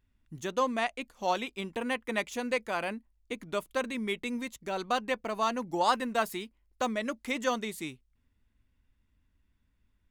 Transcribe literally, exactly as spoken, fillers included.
ਜਦੋਂ ਮੈਂ ਇੱਕ ਹੌਲੀ ਇੰਟਰਨੈੱਟ ਕਨੈਕਸ਼ਨ ਦੇ ਕਾਰਨ ਇੱਕ ਦਫ਼ਤਰ ਦੀ ਮੀਟਿੰਗ ਵਿੱਚ ਗੱਲਬਾਤ ਦੇ ਪ੍ਰਵਾਹ ਨੂੰ ਗੁਆ ਦਿੰਦਾ ਸੀ ਤਾਂ ਮੈਨੂੰ ਖਿਝ ਆਉਂਦੀ ਸੀ।